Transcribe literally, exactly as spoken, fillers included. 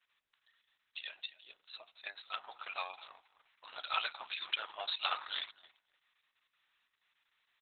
Die Antivirensoftware ist amok gelaufen und hat alle Computer im Haus lahmgelegt.